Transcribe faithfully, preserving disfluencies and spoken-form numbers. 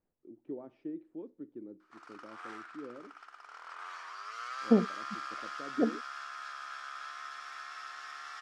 o que eu achei que fosse, porque na descrição tava falando que era. É, parafuseta captador.